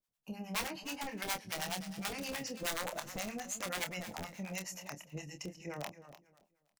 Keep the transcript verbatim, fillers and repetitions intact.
When he had wrote that, many years ago, a famous Arabian alchemist had visited Europe.